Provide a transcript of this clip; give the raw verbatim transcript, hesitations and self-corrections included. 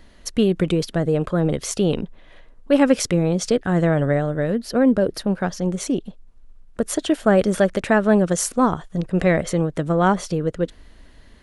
speed produced by the employment of steam. We have experienced it either on railroads or in boats when crossing the sea. But such a flight is like the traveling of a sloth in comparison with the velocity with which